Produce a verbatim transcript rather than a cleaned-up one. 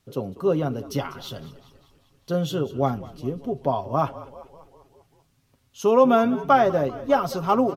种各样的假神，真是晚节不保啊！所罗门拜的亚斯他路